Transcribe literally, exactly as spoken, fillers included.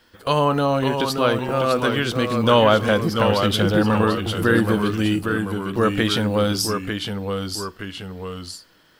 Oh no, you're oh, just no, like, you're, uh, just like you're just making. Uh, no, I've had these no, conversations. I remember conversations. very vividly, very vividly where a patient was, where a patient was, where a patient was.